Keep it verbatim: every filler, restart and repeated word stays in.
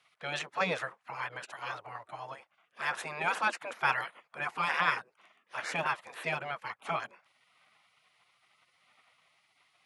Do as you please, replied Mister Osborne coldly. I have seen no such Confederate, but if I had, I should have concealed him if I could.